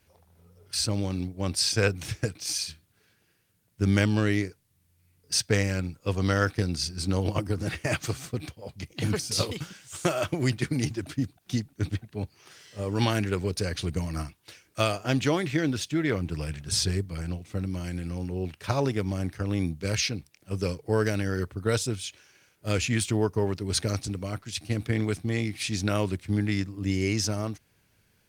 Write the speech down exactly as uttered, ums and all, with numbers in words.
someone once said that the memory span of Americans is no longer than half a football game. Oh, so uh, we do need to be, keep people uh, reminded of what's actually going on. Uh, I'm joined here in the studio, I'm delighted to say, by an old friend of mine, an old, old colleague of mine, Carlene Beschen of the Oregon Area Progressives. Uh, she used to work over at the Wisconsin Democracy Campaign with me. She's now the community liaison.